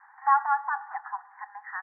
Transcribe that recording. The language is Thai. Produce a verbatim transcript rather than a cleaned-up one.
แล้วโน้ตฟังเสียงของดิฉันไหมคะ